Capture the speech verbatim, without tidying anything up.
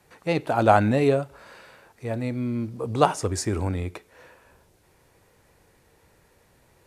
يعني بتاع العناية يعني بلحظة بيصير هونيك.